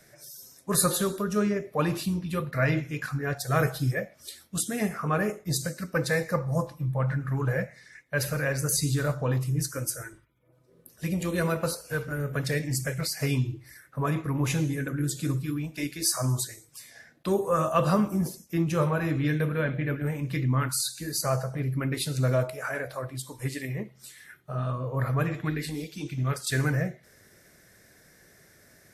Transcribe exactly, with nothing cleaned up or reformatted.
और सबसे ऊपर जो ये पॉलीथीन की जो ड्राइव एक हमने आज चला रखी है, उसमें हमारे इंस्पेक्टर पंचायत का बहुत इंपॉर्टेंट रोल है as far as the seizure of polythene is concern. लेकिन जो कि हमारे पास पंचायत इंस्पेक्टर्स है ही नहीं, हमारी प्रमोशन वीएलडब्ल्यू की रुकी हुई कई कई सालों से। तो अब हम इन इन जो हमारे वीएलडब्ल्यू एमपीडब्ल्यू हैं, इनके डिमांड्स के साथ अपनी रिकमेंडेशंस लगा के हायर अथॉरिटीज को भेज रहे हैं। और हमारी रिकमेंडेशन ये कि इनकी डिमांड्स जेन्युइन है,